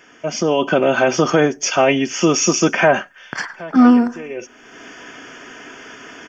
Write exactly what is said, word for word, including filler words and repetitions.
但是我可能还是会尝一次试试看，看看业嗯。界也是。